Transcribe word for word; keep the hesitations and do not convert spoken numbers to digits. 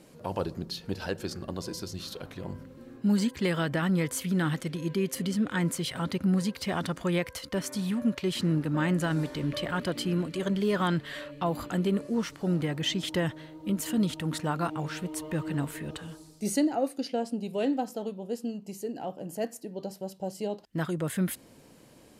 arbeitet mit, mit Halbwissen, anders ist das nicht zu erklären. Musiklehrer Daniel Zwiener hatte die Idee zu diesem einzigartigen Musiktheaterprojekt, das die Jugendlichen gemeinsam mit dem Theaterteam und ihren Lehrern auch an den Ursprung der Geschichte ins Vernichtungslager Auschwitz-Birkenau führte. Die sind aufgeschlossen, die wollen was darüber wissen, die sind auch entsetzt über das, was passiert. Nach über fünf